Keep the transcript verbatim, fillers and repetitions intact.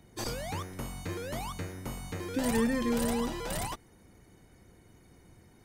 Do do do do.